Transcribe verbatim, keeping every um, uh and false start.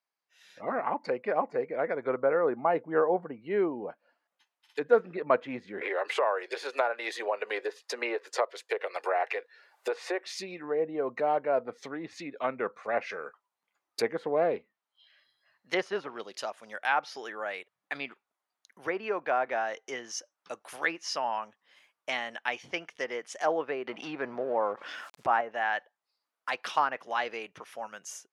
All right, I'll take it. I'll take it. I got to go to bed early. Mike, we are over to you. It doesn't get much easier here. I'm sorry. This is not an easy one to me. This, to me, it's the toughest pick on the bracket. The six seed Radio Gaga, the three seed Under Pressure. Take us away. This is a really tough one. You're absolutely right. I mean, Radio Gaga is a great song, and I think that it's elevated even more by that iconic Live Aid performance